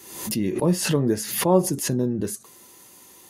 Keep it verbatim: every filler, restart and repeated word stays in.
Die Äußerung des Vorsitzenden des